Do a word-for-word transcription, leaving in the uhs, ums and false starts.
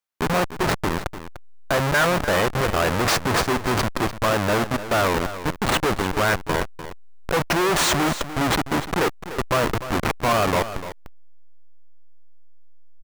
my pistols, and now and then when I listlessly visited my loaded barrel with the swivel ramble, a dear sweet musical click from my English firelock.